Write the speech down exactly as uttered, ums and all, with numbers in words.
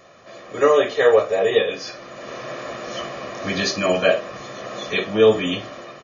We don't really care what that is. We just know that it will be.